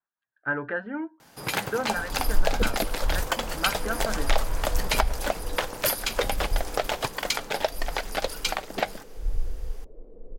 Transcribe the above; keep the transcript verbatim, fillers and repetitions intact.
À l'occasion, il donne la réplique à sa femme, l'actrice Marcia Favela.